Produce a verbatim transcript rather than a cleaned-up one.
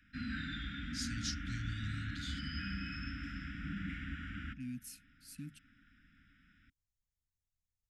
Selçuklu'ya bağlanıyoruz. Evet, Selçuk.